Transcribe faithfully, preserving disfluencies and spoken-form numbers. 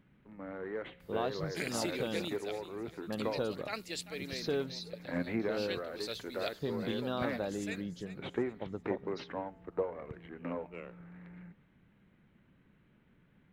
Licensed in Altona, Manitoba. It serves the Pembina Valley region of the province. Strong for Doyle, as you know.